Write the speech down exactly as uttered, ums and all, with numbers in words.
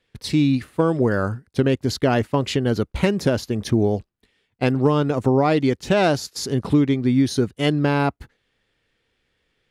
T firmware to make this guy function as a pen testing tool and run a variety of tests, including the use of Nmap,